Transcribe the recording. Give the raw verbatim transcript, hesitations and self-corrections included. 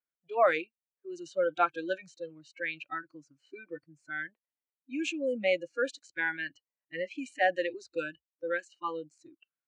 Dory, who was a sort of Doctor Livingstone where strange articles of food were concerned, usually made the first experiment, and if he said that it was good, the rest followed suit.